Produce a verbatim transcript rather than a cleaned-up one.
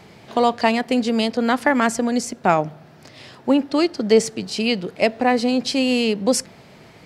colocar em atendimento na farmácia municipal. O intuito desse pedido é para a gente buscar